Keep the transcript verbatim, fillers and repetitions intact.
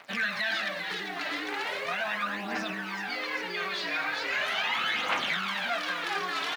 Wale wanaongoza